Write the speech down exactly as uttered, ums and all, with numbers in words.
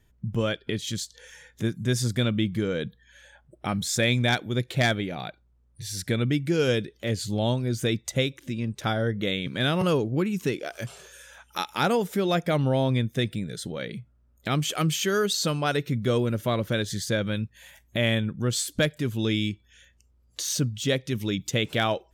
but it's just th- this is going to be good. I'm saying that with a caveat. This is going to be good as long as they take the entire game. And I don't know, what do you think? I, I don't feel like I'm wrong in thinking this way. I'm I'm sure somebody could go into Final Fantasy seven and respectively, subjectively take out